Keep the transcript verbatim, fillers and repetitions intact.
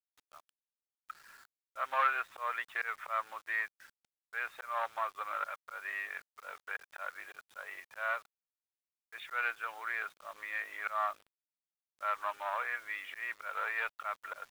در مورد سوالی که فرمودید به اصطلاح منظم رهبری به تعبیر صحیح‌تر کشور جمهوری اسلامی ایران برنامه‌های ویژه‌ای برای قبل از